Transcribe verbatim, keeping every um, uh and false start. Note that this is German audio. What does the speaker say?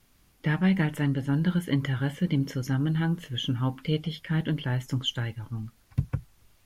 Dabei galt sein besonderes Interesse dem Zusammenhang zwischen Haupttätigkeit und Leistungssteigerung.